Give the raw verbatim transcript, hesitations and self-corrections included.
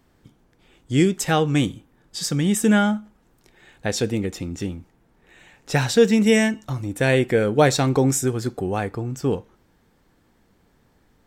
You tell me 是什么意思呢？来设定一个情境，假设今天、哦、你在一个外商公司或是国外工作，